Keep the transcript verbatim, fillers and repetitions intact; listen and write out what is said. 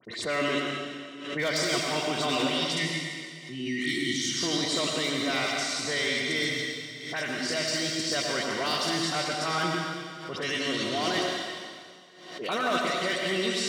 experiment. We got C M Punk was on the lead. He is truly something that they did out of necessity to separate the rosters at the time, but they didn't really want it. I don't know, can, can you